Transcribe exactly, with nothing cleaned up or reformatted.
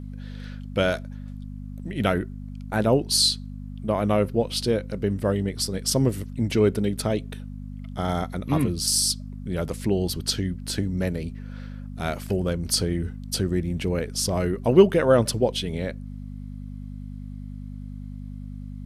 But, you know, adults that I know have watched it have been very mixed on it. Some have enjoyed the new take, uh, and mm. others, you know, the flaws were too too many uh, for them to to really enjoy it. So I will get around to watching it.